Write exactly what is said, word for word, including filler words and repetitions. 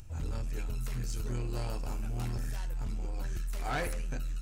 I love y'all. It's a real love. Amor, amor. Alright?